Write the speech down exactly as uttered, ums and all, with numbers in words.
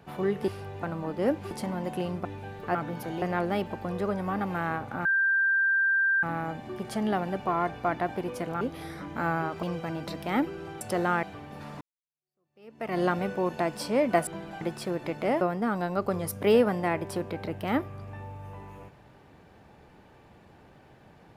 Full clean பண்ணும்போது kitchen வந்து clean பண்ண அப்படின்னு சொல்லி அதனால தான் இப்போ கொஞ்சம் கொஞ்சமாக நம்ம கிச்சனில் வந்து பாட் பாட்டாக பிரிச்சிடலாம் க்ளீன் பண்ணிகிட்ருக்கேன். எல்லாம் பேப்பர் எல்லாமே போட்டாச்சு, டஸ்ட் அடித்து விட்டுட்டு இப்போ வந்து அங்கங்கே கொஞ்சம் ஸ்ப்ரே வந்து அடித்து விட்டுட்ருக்கேன்.